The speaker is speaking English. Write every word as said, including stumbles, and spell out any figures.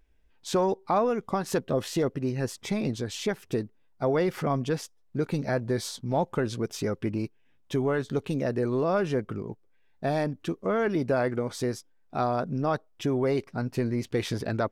So our concept of C O P D has changed, has shifted away from just looking at the smokers with C O P D towards looking at a larger group and to early diagnosis, uh, not to wait until these patients end up